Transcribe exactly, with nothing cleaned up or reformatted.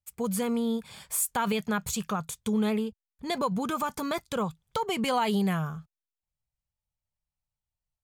v podzemí, stavět například tunely nebo budovat metro, to by byla jiná.